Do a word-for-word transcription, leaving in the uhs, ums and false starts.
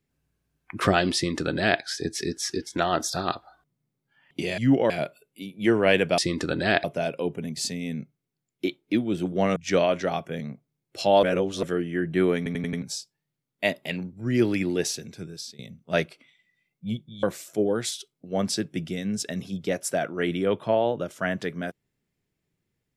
crime scene to the next. It's it's it's nonstop. Yeah, you are. You're right about scene to the next. About that opening scene. It, it was one of jaw-dropping. Pause whatever you're doing and, and really listen to this scene. Like, you, you're forced once it begins and he gets that radio call, that frantic message.